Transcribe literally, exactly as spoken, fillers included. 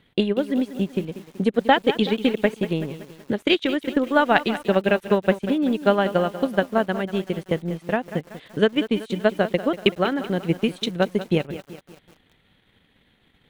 и его заместители, депутаты и жители поселения. На встрече выступил глава Ильского городского поселения Николай Головко с докладом о деятельности администрации за две тысячи двадцатый год и планах на две тысячи двадцать первый.